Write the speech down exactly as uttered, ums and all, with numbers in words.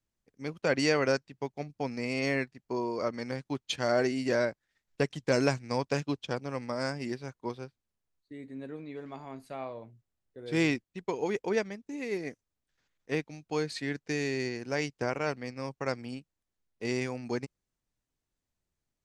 Me gustaría, ¿verdad? Tipo componer, tipo al menos escuchar y ya, ya quitar las notas escuchando nomás y esas cosas. Sí, tener un nivel más avanzado, ¿crees? Sí, tipo, obvia- obviamente, eh, ¿cómo puedo decirte? La guitarra, al menos para mí, es un buen